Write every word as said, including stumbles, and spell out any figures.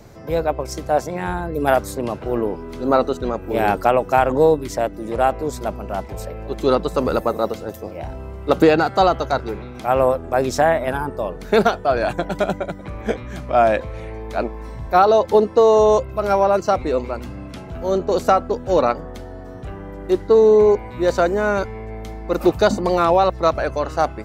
Dia kapasitasnya lima ratus lima puluh. lima ratus lima puluh. Ya, kalau kargo bisa tujuh ratus sampai delapan ratus ekor. tujuh ratus sampai delapan ratus ekor. Ya. Lebih enak tol atau kargo? Kalau bagi saya enak tol. Enak tol ya. Baik. Kan kalau untuk pengawalan sapi Om Pran, untuk satu orang itu biasanya bertugas mengawal berapa ekor sapi?